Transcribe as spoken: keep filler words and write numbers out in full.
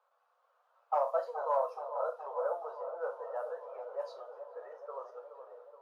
A la pàgina de la jornada trobareu l'agenda detallat i enllaços a diferents de l'esdeveniment.